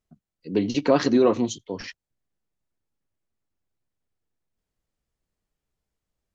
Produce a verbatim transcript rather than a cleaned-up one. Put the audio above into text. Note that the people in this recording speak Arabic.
بلجيكا واخد يورو ألفين وستاشر.